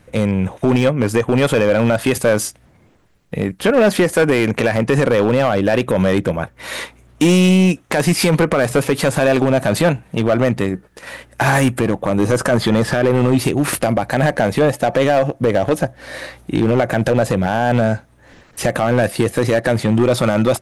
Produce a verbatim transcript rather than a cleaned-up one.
en junio, mes de junio, celebran unas fiestas, eh, son unas fiestas de que la gente se reúne a bailar y comer y tomar. Y casi siempre para estas fechas sale alguna canción, igualmente. Ay, pero cuando esas canciones salen uno dice, uff, tan bacana esa canción, está pegado, pegajosa. Y uno la canta una semana, se acaban las fiestas y la canción dura sonando hasta